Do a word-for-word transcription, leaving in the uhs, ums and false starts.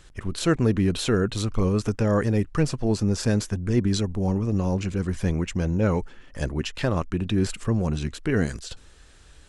It would certainly be absurd to suppose that there are innate principles in the sense that babies are born with a knowledge of everything which men know, and which cannot be deduced from what is experienced.